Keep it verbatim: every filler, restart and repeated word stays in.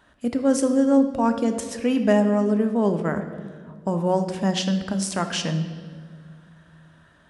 It was a little pocket three-barrel revolver of old-fashioned construction.